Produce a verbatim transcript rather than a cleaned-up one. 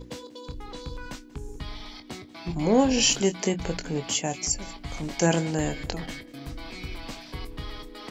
Можешь ли ты подключаться к интернету?